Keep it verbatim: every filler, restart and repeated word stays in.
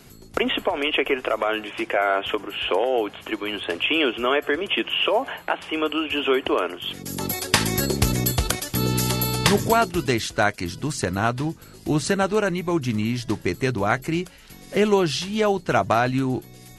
Principalmente aquele trabalho de ficar sobre o sol, distribuindo santinhos, não é permitido, só acima dos dezoito anos. No quadro Destaques do Senado, o senador Aníbal Diniz, do P T do Acre, elogia o trabalho